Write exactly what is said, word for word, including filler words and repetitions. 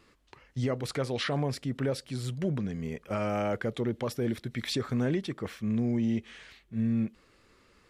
я бы сказал, шаманские пляски с бубнами, которые поставили в тупик всех аналитиков. Ну и